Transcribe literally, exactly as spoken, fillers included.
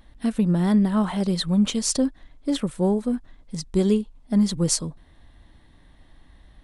Every man now had his Winchester, his revolver, his billy, and his whistle.